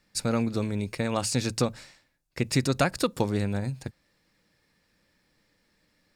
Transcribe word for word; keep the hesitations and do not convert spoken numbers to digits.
smerom k Dominike. Vlastne, že to, keď si to takto povieme, tak